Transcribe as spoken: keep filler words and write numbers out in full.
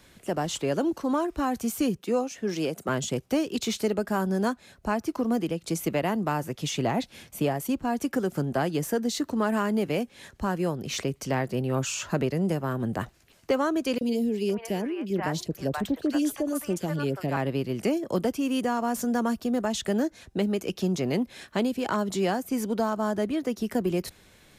Başlayalım. Kumar partisi diyor Hürriyet manşette. İçişleri Bakanlığı'na parti kurma dilekçesi veren bazı kişiler siyasi parti kılıfında yasa dışı kumarhane ve pavyon işlettiler deniyor haberin devamında. Devam edelim yine Hürriyet'ten. Bir başlıkla tutuklu bir insanın tahliye kararı verildi. Oda T V davasında mahkeme başkanı Mehmet Ekinci'nin Hanefi Avcı'ya siz bu davada bir dakika bile